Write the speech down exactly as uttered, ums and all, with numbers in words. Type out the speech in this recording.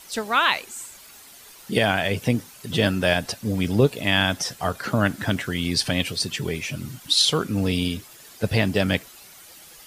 to rise. Yeah, I think, Jen, that when we look at our current country's financial situation, certainly the pandemic